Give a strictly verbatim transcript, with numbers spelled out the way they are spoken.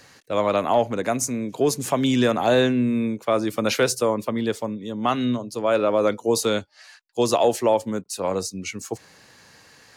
Da waren wir dann auch mit der ganzen großen Familie und allen quasi von der Schwester und Familie von ihrem Mann und so weiter. Da war dann große, große Auflauf mit, oh, das sind bestimmt fünfzig